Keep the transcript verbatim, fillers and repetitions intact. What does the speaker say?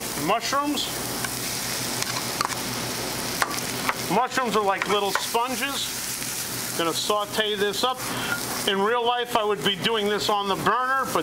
mushrooms. Mushrooms are like little sponges. Gonna saute this up. In real life, I would be doing this on the burner, but